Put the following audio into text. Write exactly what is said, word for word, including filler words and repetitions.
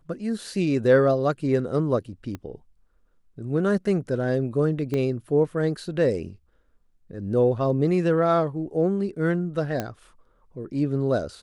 But you see, there are lucky and unlucky people. And when I think that I am going to gain four francs a day, and know how many there are who only earn the half, or even less,